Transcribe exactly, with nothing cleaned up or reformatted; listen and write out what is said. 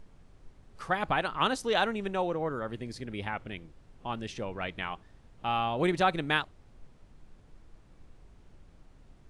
Crap, I don't, honestly, I don't even know what order everything's going to be happening on this show right now. Uh, we're going to be talking to Matt